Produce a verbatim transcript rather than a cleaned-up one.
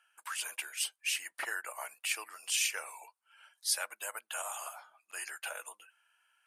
Presenters, she appeared on children's show Sabba Dabba Da, later titled